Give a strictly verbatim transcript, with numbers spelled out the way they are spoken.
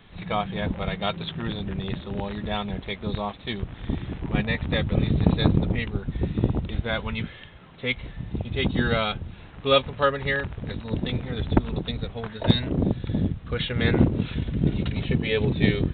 take off yet, but I got the screws underneath, so while you're down there, take those off too. My next step, at least it says in the paper, is that when you take you take your uh, glove compartment here, there's a little thing here, there's two little things that hold this in, push them in, and you, you should be able to